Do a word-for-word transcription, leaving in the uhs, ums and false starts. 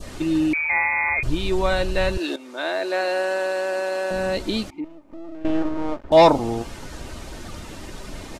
ولا الملائكة مقربون